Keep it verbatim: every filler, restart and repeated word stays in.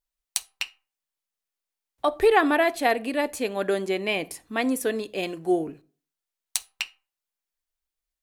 Opira marachar gi rateng' odonje net, manyiso ni en gol.